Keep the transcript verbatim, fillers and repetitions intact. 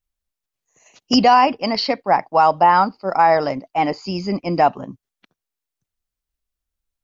He died in a shipwreck while bound for Ireland and a season in Dublin.